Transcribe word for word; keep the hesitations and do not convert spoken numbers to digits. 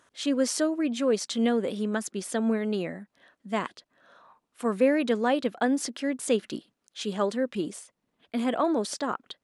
She was so rejoiced to know that he must be somewhere near, that, for very delight of unsecured safety, she held her peace, and had almost stopped,